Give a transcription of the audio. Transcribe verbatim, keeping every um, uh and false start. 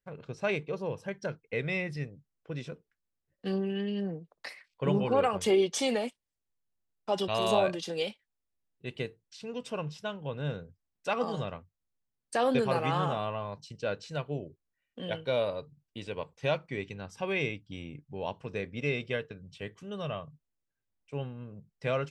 사- 그 사이에 껴서 살짝 애매해진 포지션 음, 그런 걸로 누구랑 약간. 제일 친해? 가족 나 구성원들 중에? 이렇게 친구처럼 친한 거는 작은 어, 누나랑 작은 내 바로 윗 누나랑. 누나랑 진짜 친하고, 음, 약간 이제 막 대학교 얘기나 사회 얘기 뭐 앞으로 내 미래 얘기할 때는 제일 큰 누나랑 좀 대화를